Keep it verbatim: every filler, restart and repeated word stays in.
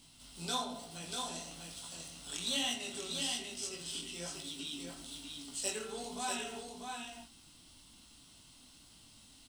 Non, mais non, mais rien n'est au-dessus de cette structure divine. C'est le bon vin, le bon vin.